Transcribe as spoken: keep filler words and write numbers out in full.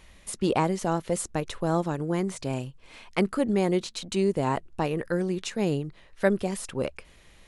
Be at his office by twelve on Wednesday and could manage to do that by an early train from Guestwick.